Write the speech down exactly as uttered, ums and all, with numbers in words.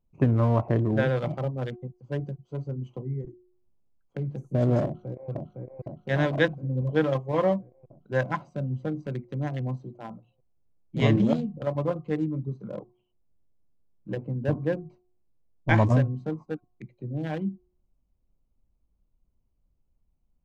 إن هو لا حلو. لا لا حرام عليك، انت فايتك مسلسل مش طبيعي. فايتك لا مسلسل لا. خيال خيال يعني. أنا بجد من غير أفورة، ده أحسن مسلسل اجتماعي مصري اتعمل. والله. يليه رمضان كريم الجزء الأول، لكن ده بجد أحسن رمضان. مسلسل اجتماعي.